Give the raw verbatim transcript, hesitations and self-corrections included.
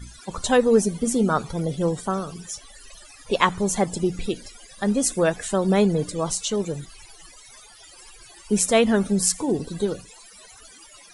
October was a busy month on the hill farms. The apples had to be picked, and this work fell mainly to us children. We stayed home from school to do it.